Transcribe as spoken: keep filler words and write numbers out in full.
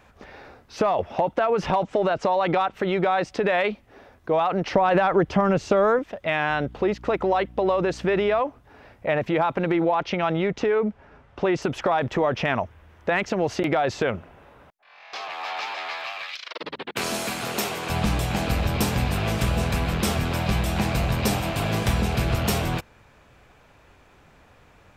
So, hope that was helpful. That's all I got for you guys today. Go out and try that return a serve, and please click like below this video. And if you happen to be watching on YouTube, please subscribe to our channel. Thanks, and we'll see you guys soon.